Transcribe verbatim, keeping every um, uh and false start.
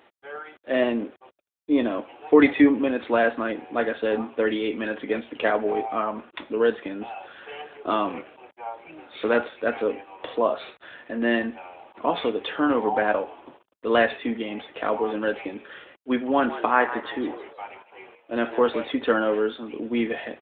And, you know, forty-two minutes last night, like I said, thirty-eight minutes against the Cowboys, um, the Redskins. Um, so that's that's a plus. And then also the turnover battle, the last two games, the Cowboys and Redskins, we've won five to two. And of course, the two turnovers, we've